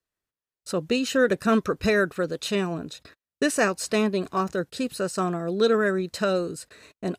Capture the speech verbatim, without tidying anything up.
So be sure to come prepared for the challenge. This outstanding author keeps us on our literary toes and